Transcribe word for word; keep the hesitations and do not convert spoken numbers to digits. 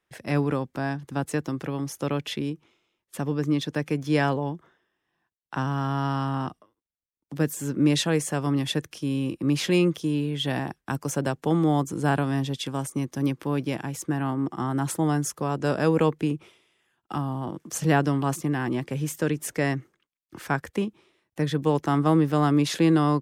v Európe v dvadsiatom prvom storočí sa vôbec niečo také dialo a vôbec miešali sa vo mne všetky myšlienky, že ako sa dá pomôcť, zároveň, že či vlastne to nepôjde aj smerom na Slovensko a do Európy vzhľadom vlastne na nejaké historické fakty. Takže bolo tam veľmi veľa myšlienok,